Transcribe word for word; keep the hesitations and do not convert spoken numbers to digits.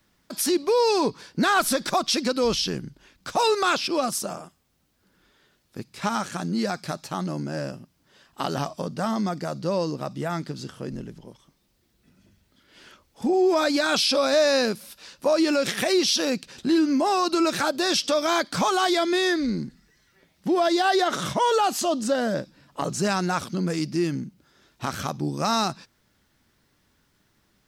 הציבור נעשה קודשי קדושים, כל מה שהוא עשה. וכך אני הקטן אומר על האדם הגדול רבי ינקב זיכרונו לברכה. הוא היה שואף והיה לו חשק ללמוד ולחדש תורה כל הימים, והוא היה יכול לעשות זה. על זה אנחנו מעידים. החבורה